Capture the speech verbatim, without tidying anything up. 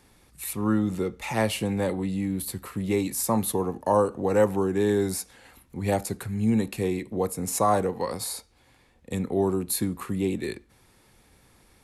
through the passion that we use to create some sort of art, whatever it is, we have to communicate what's inside of us in order to create it.